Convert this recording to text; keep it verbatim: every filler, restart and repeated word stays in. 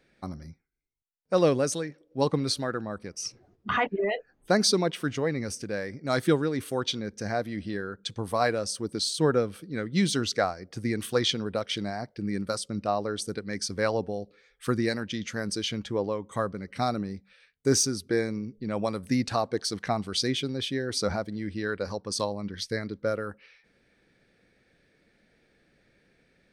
economy. Hello, Leslie. Welcome to Smarter Markets. Hi, David. Thanks so much for joining us today. Now, I feel really fortunate to have you here to provide us with this sort of, you know, user's guide to the Inflation Reduction Act and the investment dollars that it makes available for the energy transition to a low carbon economy. This has been, you know, one of the topics of conversation this year. So having you here to help us all understand it better